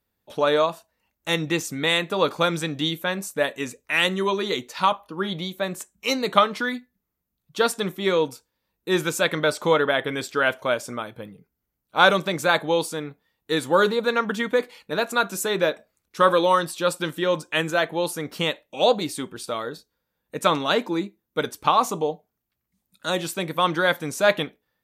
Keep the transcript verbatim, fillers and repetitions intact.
playoff and dismantle a Clemson defense that is annually a top three defense in the country, Justin Fields is the second best quarterback in this draft class, in my opinion. I don't think Zach Wilson is worthy of the number two pick. Now, that's not to say that Trevor Lawrence, Justin Fields, and Zach Wilson can't all be superstars. It's unlikely, but it's possible. I just think if I'm drafting second,